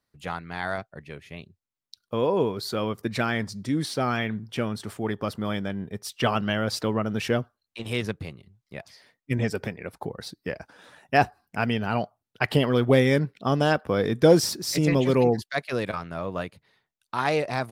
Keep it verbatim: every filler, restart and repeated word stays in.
John Mara or Joe Schoen. Oh, so if the Giants do sign Jones to forty plus million, then it's John Mara still running the show? In his opinion, yes. In his opinion, of course. Yeah. Yeah. I mean, I don't, I can't really weigh in on that, but it does seem a little to speculate on though. Like I have